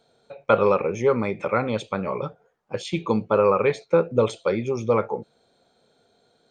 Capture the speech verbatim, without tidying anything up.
per a la regió mediterrània espanyola, així com per a la resta dels països de la conca.